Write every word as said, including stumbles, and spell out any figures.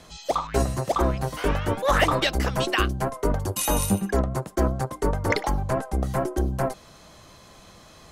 완벽합니다.